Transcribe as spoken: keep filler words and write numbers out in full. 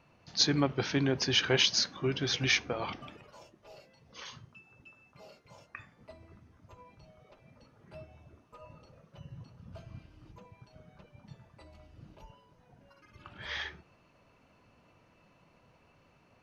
Zimmer befindet sich rechts. Grünes Licht beachten.